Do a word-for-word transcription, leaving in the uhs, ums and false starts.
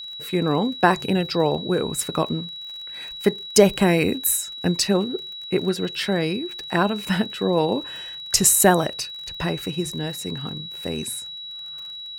funeral back in a drawer where it was forgotten for decades until it was retrieved out of that drawer to sell it to pay for his nursing home fees.